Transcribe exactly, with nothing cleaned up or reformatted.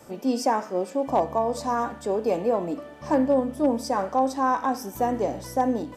与地下河出口高差 九点六米，撼洞纵向高差 二十三点三米。